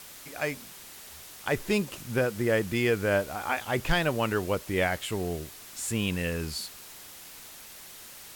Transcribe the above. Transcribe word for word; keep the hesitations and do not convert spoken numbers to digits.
I I think that the idea that I, I kind of wonder what the actual scene is